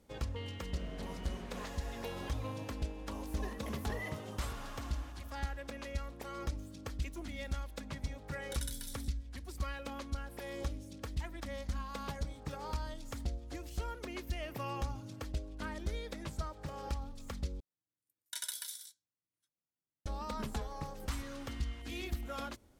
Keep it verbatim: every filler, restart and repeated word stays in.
If I had a million tongues, it would be enough to give you praise. You put smile on my face. Every day I rejoice. You've shown me favor. I live in surplus. Because of you, if not